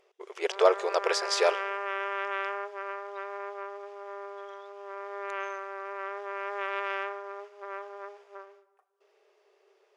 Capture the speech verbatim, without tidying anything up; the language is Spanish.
virtual que una presencial.